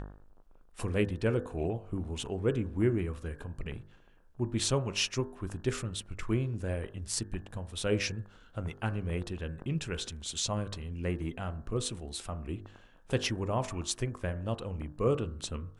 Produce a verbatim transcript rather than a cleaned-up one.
For Lady Delacour, who was already weary of their company, would be so much struck with the difference between their insipid conversation and the animated and interesting society in Lady Anne Percival's family, that she would afterwards think them not only burdensome,